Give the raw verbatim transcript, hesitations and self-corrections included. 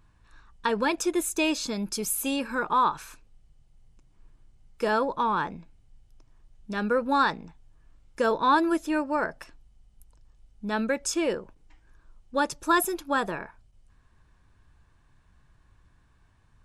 I went to the station to see her off. Go on. Number one, go on with your work. Number two, what pleasant weather.